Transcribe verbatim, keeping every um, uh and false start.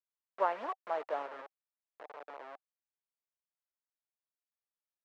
Why not, my darling?